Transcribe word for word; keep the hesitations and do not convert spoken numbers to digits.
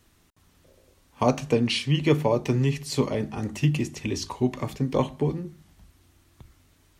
Hat dein Schwiegervater nicht so ein antikes Teleskop auf dem Dachboden?